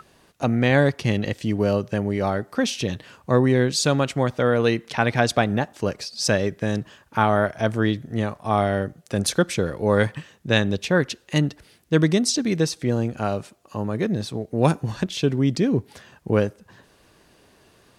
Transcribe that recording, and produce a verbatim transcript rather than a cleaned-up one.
American, if you will, than we are Christian, or we are so much more thoroughly catechized by Netflix, say, than our every, you know, our, than Scripture or than the church. And there begins to be this feeling of, oh my goodness, what, what should we do with